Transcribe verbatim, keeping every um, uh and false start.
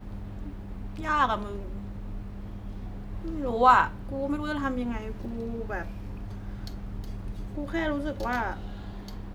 ยากอะมึงไม่รู้อะกูไม่รู้จะทำยังไงกูแบบกูแค่รู้สึกว่า